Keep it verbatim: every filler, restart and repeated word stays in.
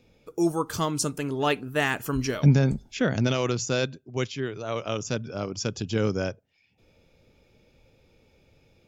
overcome something like that from Joe. And then sure, and then I would have said, "What's your?" I would have said, I would have said to Joe that